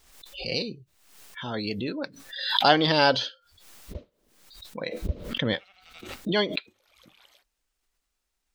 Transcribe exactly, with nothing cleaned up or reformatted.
Hey, how you doing? I only had... Wait, come here. Yoink!